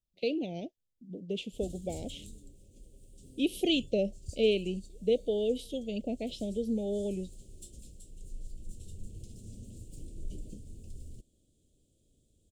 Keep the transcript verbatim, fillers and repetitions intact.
queimar, deixa o fogo baixo e frita ele. Depois tu vem com a questão dos molhos.